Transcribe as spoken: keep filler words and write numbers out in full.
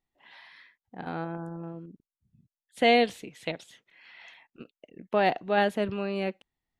Ah, Cersei, Cersei. Voy a, voy a ser muy aquí.